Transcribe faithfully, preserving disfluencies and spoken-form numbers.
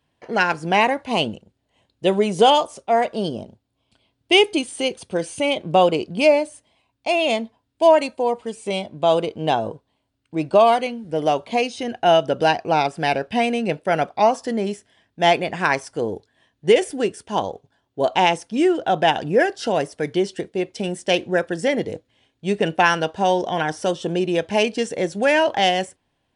Lives Matter painting. The results are in. fifty-six percent voted yes and forty-four percent voted no regarding the location of the Black Lives Matter painting in front of Austin East Magnet High School. This week's poll will ask you about your choice for District fifteen State Representative. You can find the poll on our social media pages as well as